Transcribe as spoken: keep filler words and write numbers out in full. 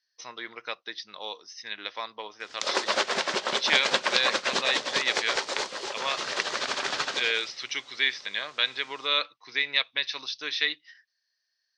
Sana da yumruk attığı için o sinirle falan babasıyla tartıştığı için içiyor ve kazayı Kuzey yapıyor. Ama e, suçu Kuzey üstleniyor. Bence burada Kuzey'in yapmaya çalıştığı şey